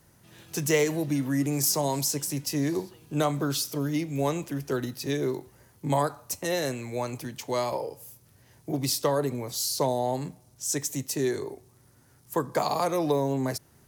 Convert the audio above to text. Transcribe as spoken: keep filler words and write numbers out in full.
Today we'll be reading Psalm sixty-two, Numbers three, one through thirty-two, Mark ten, one through twelve. We'll be starting with Psalm sixty-two. For God alone my